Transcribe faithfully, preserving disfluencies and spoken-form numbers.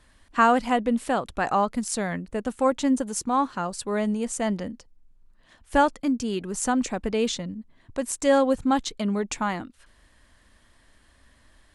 how it had been felt by all concerned that the fortunes of the small house were in the ascendant. Felt indeed with some trepidation, but still with much inward triumph.